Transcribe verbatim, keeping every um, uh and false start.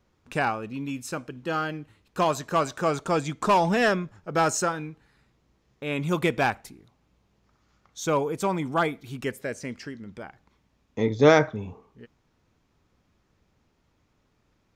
Khaled. He needs something done. He calls you, calls you, calls you, calls you. Call him about something, and he'll get back to you. So it's only right he gets that same treatment back. Exactly.